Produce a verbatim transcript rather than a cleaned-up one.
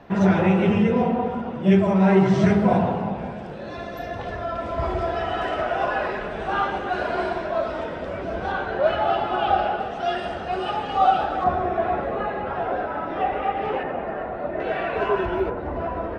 Cari évidemment le travail chaque fois.